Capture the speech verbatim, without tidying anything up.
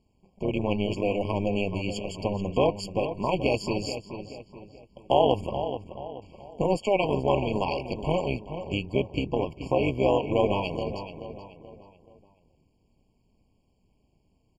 thirty-one years later, how many of these are still in the books, but my guess is all of them. Now let's start out with one we like. Apparently, the good people of Clayville, Rhode Island